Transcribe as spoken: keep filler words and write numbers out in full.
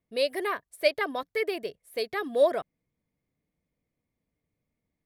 ମେଘ୍‌ନା, ସେଇଟା ମତେ ଦେଇଦେ । ସେଇଟା ମୋର!